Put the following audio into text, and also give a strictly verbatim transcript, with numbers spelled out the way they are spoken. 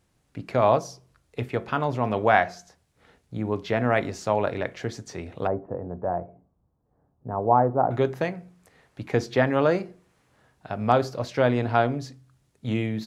Because if your panels are on the west, you will generate your solar electricity later in the day. Now, why is that a good thing? Because generally, uh, most Australian homes use